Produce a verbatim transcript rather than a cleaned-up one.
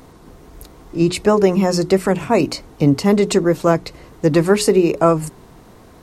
Each building has a different height, intended to reflect the diversity of